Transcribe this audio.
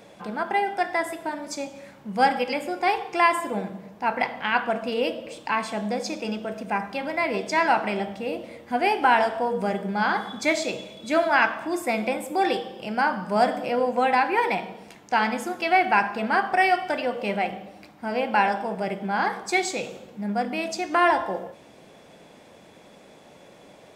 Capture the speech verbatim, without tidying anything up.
કેમાં પ્રયોગ કરતા શીખવાનું છે? વર્ગ એટલે શું થાય? ક્લાસરૂમ. તો આપણે આ પરથી એક આ શબ્દ છે તેની પરથી વાક્ય બનાવીએ. ચાલો આપણે લખીએ. હવે બાળકો વર્ગમાં જશે. જો હું આખું સેન્ટેન્સ બોલી એમાં વર્ગ એવો વર્ડ આવ્યો ને તો આને શું કહેવાય? વાક્યમાં પ્રયોગ કર્યો કહેવાય. હવે બાળકો વર્ગમાં જશે. નંબર બે છે બાળકો.